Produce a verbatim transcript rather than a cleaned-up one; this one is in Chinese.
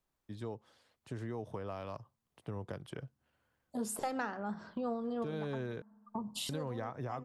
你就就是又回来了那种感觉。就塞满了，用那种牙对，膏吃的那种牙牙